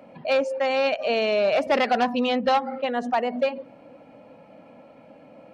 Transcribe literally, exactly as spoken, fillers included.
este, eh, este reconocimiento que nos parece